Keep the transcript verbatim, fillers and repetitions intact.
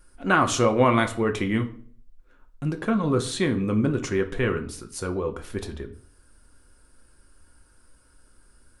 Now, sir, one last word to you." And the colonel assumed the military appearance that so well befitted him.